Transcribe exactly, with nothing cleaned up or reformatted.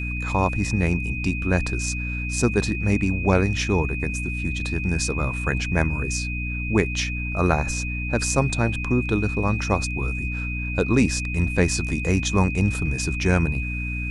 carve his name in deep letters so that it may be well insured against the fugitiveness of our French memories, which, alas, have sometimes proved a little untrustworthy, at least in face of the age-long infamies of Germany.